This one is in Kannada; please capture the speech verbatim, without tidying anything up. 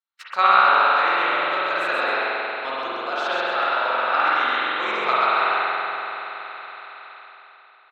ಖಾನ್ ಅವರ ಧೈರ್ಯವನ್ನು ಕತ್ತರಿಸಲಾಯಿತು ಮತ್ತು ಅರ್ಷದ್ ಖಾನ್ ಅವರ ನಾಲಿಗೆಯನ್ನು ಕೊಯ್ದು ಹಾಕಲಾಯಿತು.